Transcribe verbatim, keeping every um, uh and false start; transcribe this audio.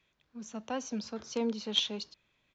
высота семьсот семьдесят шесть